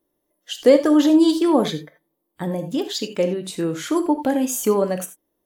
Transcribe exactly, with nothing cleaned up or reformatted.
что это уже не ежик, а надевший колючую шубу поросенок